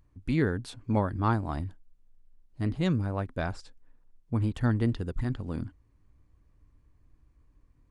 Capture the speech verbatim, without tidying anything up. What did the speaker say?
Beards more in my line, and him I liked best when he turned into the pantaloon.